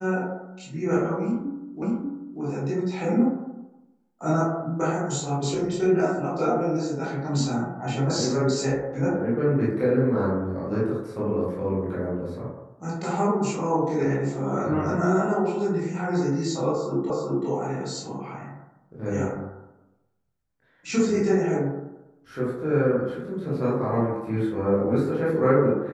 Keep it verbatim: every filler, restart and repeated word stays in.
كبيرة أوي واتقدمت حلو. أنا بحبه الصراحة، بس هو بالنسبة لي من من أفضل الأفلام اللي نزلت آخر كام سنة، عشان بس تقريبا ساعة كده. تقريبا بيتكلم عن قضية اغتصاب الأطفال والكلام ده، صح؟ التحرش اه وكده يعني، فأنا أنا اه. أنا مبسوط إن في حاجة زي دي سلطت الضوء عليها الصراحة يعني. يا أيوة. شفت إيه تاني حلو؟ شفت شفت مسلسلات عربي كتير صغيرة، ولسه شايف قريب